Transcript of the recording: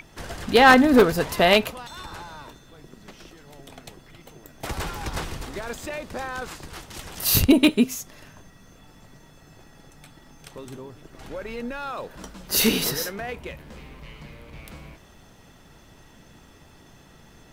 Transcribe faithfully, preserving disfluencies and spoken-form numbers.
Yeah, I knew there was a tank. You gotta say, Paz. Jeez. Close the door. What do you know? Jesus. We're gonna make it.